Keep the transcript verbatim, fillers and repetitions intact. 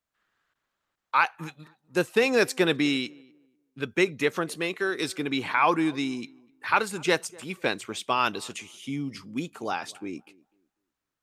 I the thing that's going to be the big difference maker is going to be how do the how does the Jets defense respond to such a huge week last week?